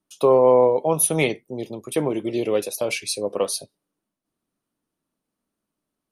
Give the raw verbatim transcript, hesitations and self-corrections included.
что он сумеет мирным путем урегулировать оставшиеся вопросы.